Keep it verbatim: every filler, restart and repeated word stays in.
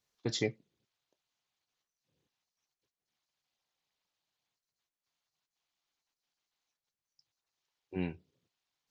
그치. 음.